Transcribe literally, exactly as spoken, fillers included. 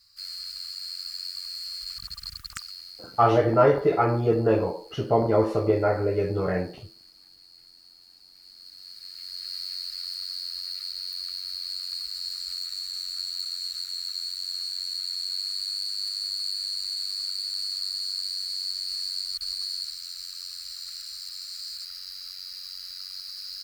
A żegnajty ani jednego, przypomniał sobie nagle jednoręki.